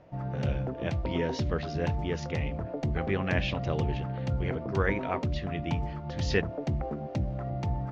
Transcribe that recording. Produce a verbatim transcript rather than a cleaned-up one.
uh, F P S versus F P S game. We're going to be on national television. We have a great opportunity to sit